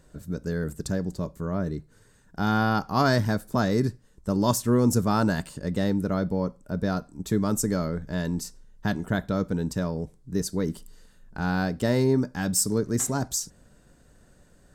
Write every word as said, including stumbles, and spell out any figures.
but they're of the tabletop variety. Uh, I have played The Lost Ruins of Arnak, a game that I bought about two months ago and hadn't cracked open until this week. Uh, game absolutely slaps.